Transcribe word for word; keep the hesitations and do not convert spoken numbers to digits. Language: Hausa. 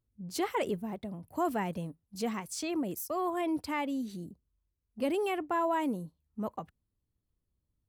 Jihar Ibadan ko Badin jiha ce mai tsohon tarihi. Garin Yarbawa ne maƙwabta.